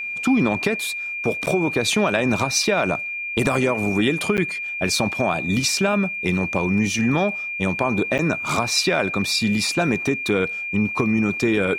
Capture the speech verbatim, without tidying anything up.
Tout une enquête pour provocation à la haine raciale. Et d'ailleurs, vous voyez le truc, elle s'en prend à l'islam et non pas aux musulmans, et on parle de haine raciale, comme si l'islam était euh, une communauté euh,